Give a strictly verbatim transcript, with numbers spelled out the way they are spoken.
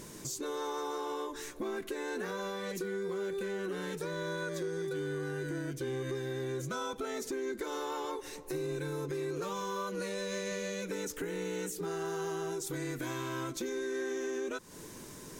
Snow, what can I do? What can I do? There's no place to go. It'll be lonely this Christmas without you.